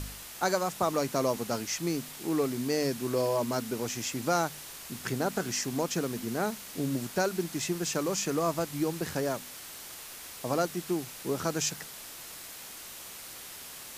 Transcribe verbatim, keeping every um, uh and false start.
אגב, אף פעם לא הייתה לו עבודה רשמית, הוא לא לימד, הוא לא עמד בראש ישיבה. מבחינת הרשומות של המדינה, הוא מובטל בן תשעים ושלוש שלא עבד יום בחייו. אבל אל תטעו, הוא אחד השקטים.